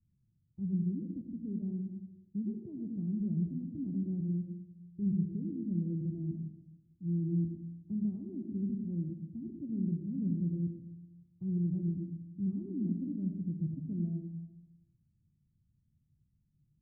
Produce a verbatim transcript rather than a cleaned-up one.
அவன் என்ன தப்பு செய்தான்? இதற்காக பாம்பு அன்று மட்டும் அடங்காது என்று கேள்விகள் எழுந்தன. ஏனோ அந்த ஆளை தேடி போய் பார்க்க வேண்டும் போல் இருந்தது. அவனிடம் நானும் மகுடி வாசிக்க கற்றுக்கொள்ள